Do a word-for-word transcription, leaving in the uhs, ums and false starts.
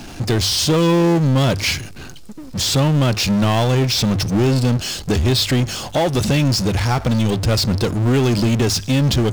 there's so much, so much knowledge, so much wisdom, the history, all the things that happen in the Old Testament that really lead us into a